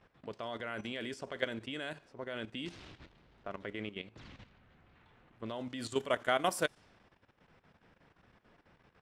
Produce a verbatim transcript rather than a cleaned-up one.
Botar uma granadinha ali só pra garantir, né? Só pra garantir. Tá, não peguei ninguém. Vou dar um bizu pra cá. Nossa,